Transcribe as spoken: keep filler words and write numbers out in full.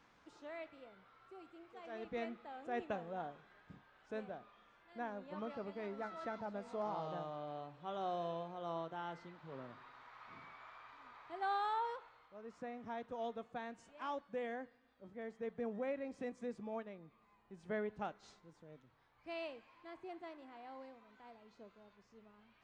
十二点就已经在那边等在等了，真的。那我们可不可以让向他们说好的、呃、？Hello Hello， 大家辛苦了。Hello。Well, they're saying hi to all the fans yeah. out there. Of course, they've been waiting since this morning. It's very touched. That's right. Okay， 那现在你还要为我们带来一首歌，不是吗？